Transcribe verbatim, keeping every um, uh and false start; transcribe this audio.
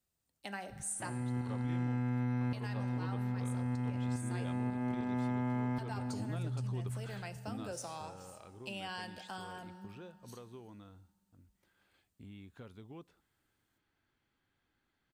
And I accept that. And I'm allowing myself to get excited. About ten or fifteen minutes later, my phone goes off, and um,